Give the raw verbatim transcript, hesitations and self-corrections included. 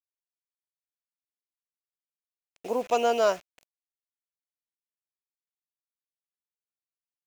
Группа на-на.